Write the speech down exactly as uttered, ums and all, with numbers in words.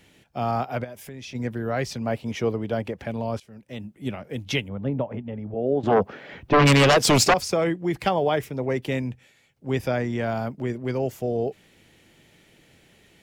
uh, about finishing every race and making sure that we don't get penalised for, and, you know, and genuinely not hitting any walls or doing any of that sort of stuff. So we've come away from the weekend with a uh, with with all four